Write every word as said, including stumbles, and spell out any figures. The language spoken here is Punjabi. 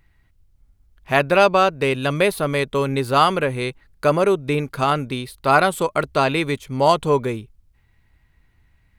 ਹੈਦਰਾਬਾਦ ਦੇ ਲੰਮੇ ਸਮੇਂ ਤੋਂ ਨਿਜ਼ਾਮ ਰਹੇ ਕਮਰਉੱਦੀਨ ਖਾਨ ਦੀ ਸਤਾਰਾਂ ਸੌ ਅੜਤਾਲੀ ਵਿੱਚ ਮੌਤ ਹੋ ਗਈ।